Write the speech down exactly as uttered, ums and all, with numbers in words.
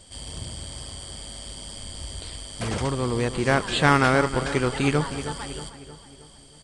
El gordo lo voy a tirar. Ya van a ver por qué lo tiro.